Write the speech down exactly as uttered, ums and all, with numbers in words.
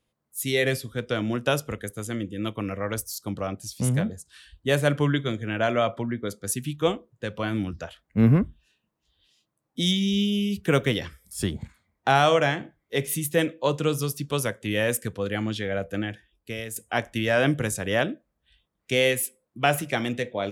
sí eres sujeto de multas, pero que estás emitiendo con errores tus comprobantes fiscales. Uh-huh. Ya sea al público en general o a público específico, te pueden multar. Uh-huh. Y creo que ya. Sí. Ahora, existen otros dos tipos de actividades que podríamos llegar a tener, que es actividad empresarial, que es básicamente cualquier